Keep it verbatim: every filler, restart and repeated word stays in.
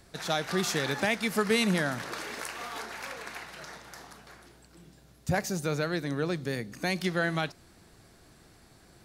I appreciate it. Thank you for being here. Texas does everything really big. Thank you very much.